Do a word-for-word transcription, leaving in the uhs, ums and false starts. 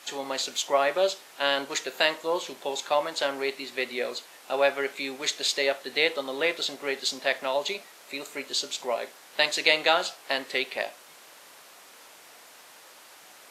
to all my subscribers and wish to thank those who post comments and rate these videos. However, if you wish to stay up to date on the latest and greatest in technology, feel free to subscribe. Thanks again, guys, and take care.